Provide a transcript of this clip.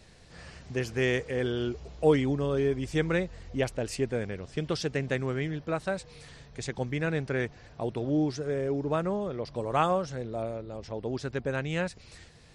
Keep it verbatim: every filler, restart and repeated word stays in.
desde el hoy uno de diciembre y hasta el siete de enero. ciento setenta y nueve mil plazas que se combinan entre autobús eh, urbano, los colorados, en la, los autobuses de pedanías,